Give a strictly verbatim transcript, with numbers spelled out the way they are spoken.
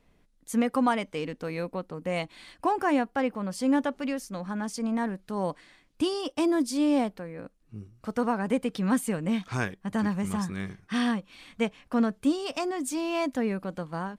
詰め込まれているということで、今回やっぱりこの新型プリウスのお話になると ティーエヌジーエー という言葉が出てきますよね、うん、はい、渡辺さん、ね、はい、でこの ティーエヌジーエー という言葉、